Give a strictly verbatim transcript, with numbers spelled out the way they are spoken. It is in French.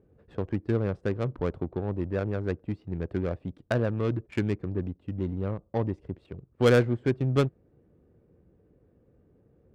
sur Twitter et Instagram pour être au courant des dernières actus cinématographiques à la mode. Je mets comme d'habitude les liens en description. Voilà, je vous souhaite une bonne